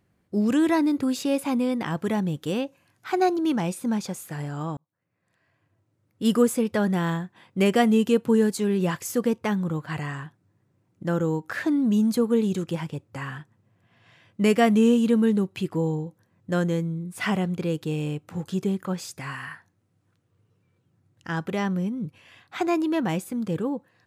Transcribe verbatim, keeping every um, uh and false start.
우르라는 도시에 사는 아브람에게 하나님이 말씀하셨어요. 이곳을 떠나 내가 네게 보여줄 약속의 땅으로 가라. 너로 큰 민족을 이루게 하겠다. 내가 네 이름을 높이고 너는 사람들에게 복이 될 것이다. 아브람은 하나님의 말씀대로